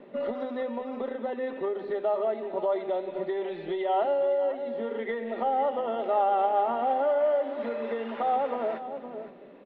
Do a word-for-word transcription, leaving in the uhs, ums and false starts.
Күніне мың бір бәле көрсе дағай, Құдайдан күдер үзбей ай, жүрген халық ай, жүрген халық.